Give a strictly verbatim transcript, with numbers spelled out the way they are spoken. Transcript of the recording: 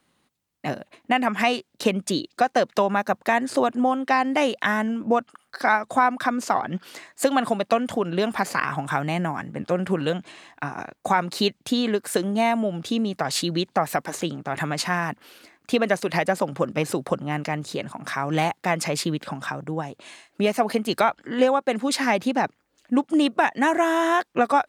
เออนั่นทำให้เคนจิก็เติบโตมากับการสวดมนต์การได้อ่านบทความคำสอนซึ่งมันคงเป็นต้นทุนเรื่องภาษาของเขาแน่นอนเป็นต้นทุนเรื่องเอ่อความคิดที่ลึกซึ้งแง่มุมที่มีต่อชีวิตต่อสรรพสิ่งต่อธรรมชาติที่มันจะสุดท้ายจะส่งผลไปสู่ผลงานการเขียนของเขาและการใช้ชีวิตของเขาด้วยมิยาซาวะเคนจิก็เรียกว่าเป็นผู้ชายที่แบบนุบนิบอะน่ารักแล้วก็